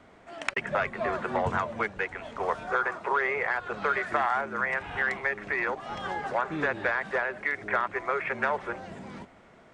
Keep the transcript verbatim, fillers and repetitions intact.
Side can do with the ball and how quick they can score. Third and three at the thirty-five. The Rams nearing midfield. One set back. That is Gudenkampf in motion. Nelson